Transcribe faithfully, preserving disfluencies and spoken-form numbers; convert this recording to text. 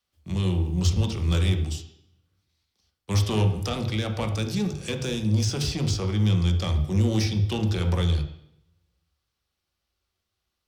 Мы, мы смотрим на рейбус. Потому что танк Леопард один это не совсем современный танк. У него очень тонкая броня.